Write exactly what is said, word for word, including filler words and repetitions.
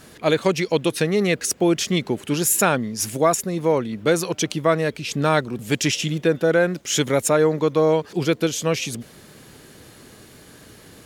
ale chodzi o docenienie społeczników, którzy sami, z własnej woli, bez oczekiwania jakichś nagród, wyczyścili ten teren, przywracają go do użyteczności.